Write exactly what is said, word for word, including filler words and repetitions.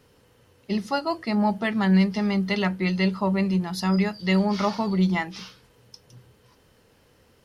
El fuego quemó permanentemente la piel del joven dinosaurio de un rojo brillante.